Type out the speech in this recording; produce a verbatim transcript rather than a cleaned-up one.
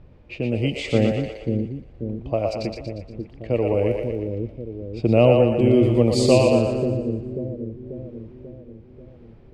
in the heat shrink plastic cutaway. So now what we're going to do is we're going to solder